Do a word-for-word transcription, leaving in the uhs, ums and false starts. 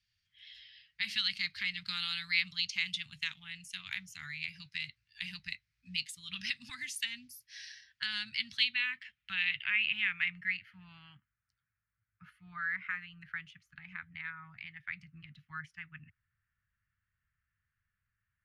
I feel like I've kind of gone on a rambly tangent with that one, so I'm sorry. I hope it I hope it makes a little bit more sense um, in playback, but I am. I'm grateful for having the friendships that I have now, and if I didn't get divorced, I wouldn't